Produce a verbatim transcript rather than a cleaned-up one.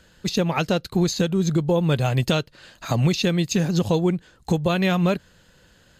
ሓሙሽተ መዓልታት ክውሰዱ ዝግብኦም መድሃኒታት ሓሙሽተ ሚእቲ ዝኸውን ኩባንያ መርክ